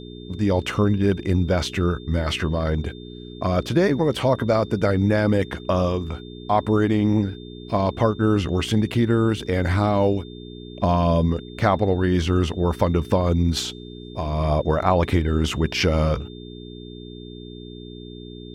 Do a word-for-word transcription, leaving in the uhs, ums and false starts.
of the Alternative Investor Mastermind. Uh, today, we're going to talk about the dynamic of operating uh, partners or syndicators and how um, capital raisers or fund of funds uh, or allocators, which uh,